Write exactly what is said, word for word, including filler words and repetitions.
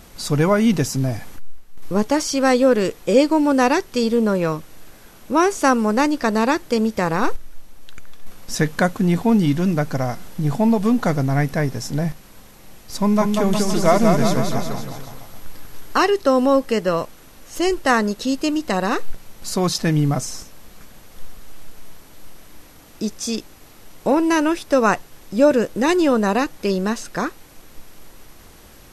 それはいいですね。私は夜英語も習っているのよ。ワンさんも何か習ってみたら？せっかく日本にいるんだから日本の文化が習いたいですね。そんな教室があるんでしょうか？あると思うけどセンターに聞いてみたら？そうしてみます。いち、女の人は夜何を習っていますか？